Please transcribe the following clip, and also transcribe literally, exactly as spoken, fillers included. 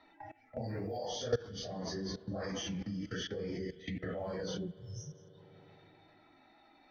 Under what circumstances might you be persuaded to provide us with